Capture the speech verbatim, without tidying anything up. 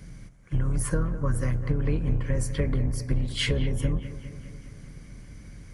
Louisa was actively interested in spiritualism.